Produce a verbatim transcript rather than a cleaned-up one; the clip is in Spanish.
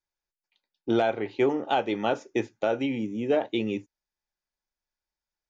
La región además está dividida en estados.